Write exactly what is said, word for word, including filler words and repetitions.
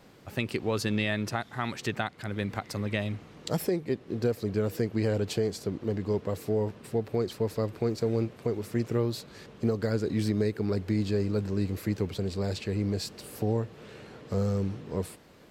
I think it was in the end. How much did that kind of impact on the game? I think it definitely did. I think we had a chance to maybe go up by four four points, four or five points at one point with free throws. You know, guys that usually make them, like B J, he led the league in free throw percentage last year. He missed four, um, or